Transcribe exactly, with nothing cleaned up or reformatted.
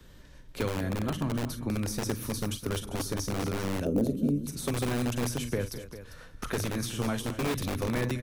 que é unânime. Nós normalmente, como na ciência, funcionamos através de consenso e não da unanimidade, mas aqui somos unânimes nesse aspecto, porque as evidências são mais bonitas a nível médico.